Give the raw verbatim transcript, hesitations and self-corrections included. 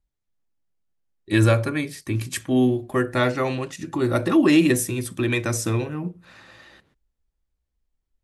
Exatamente. Tem que, tipo, cortar já um monte de coisa. Até o whey, assim, suplementação, eu